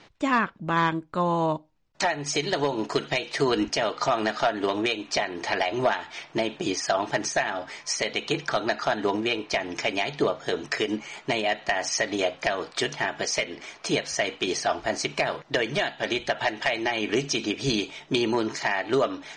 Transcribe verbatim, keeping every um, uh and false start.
จากบางกอกท่านศิลวงศ์ขุดไพฑูรย์เจ้าของนครหลวงเวียงจันทร์แถลงว่าในปีสองพันยี่สิบเศรษฐกิจของนครหลวงเวียงจันทร์ขยายตัวเพิ่มขึ้นในอัตราเฉลี่ย เก้าจุดห้าเปอร์เซ็นต์ เทียบใส่ปีสองพันสิบเก้าโดยยอดผลิตภัณฑ์ภายในหรือ จี ดี พี มีมูลค่ารวม